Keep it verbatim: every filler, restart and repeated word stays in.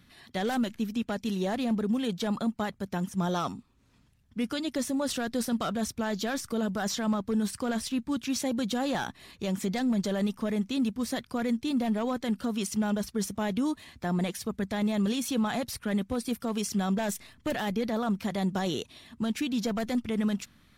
dalam aktiviti parti liar yang bermula jam empat petang semalam. Berikutnya, kesemua seratus empat belas pelajar sekolah berasrama penuh Sekolah Sri Puteri Cyberjaya yang sedang menjalani kuarantin di Pusat Kuarantin dan Rawatan COVID sembilan belas Bersepadu Taman Ekspo Pertanian Malaysia M A E P S kerana positif COVID sembilan belas berada dalam keadaan baik. Menteri di Jabatan Perdana Menteri